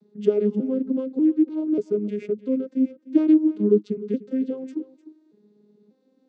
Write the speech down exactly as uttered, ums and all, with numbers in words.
જ્યારે હું વર્ગમાં કોઈ વિભાવના સમજી શકતો નથી ત્યારે હું થોડો ચિંતિત થઈ જાઉં છું.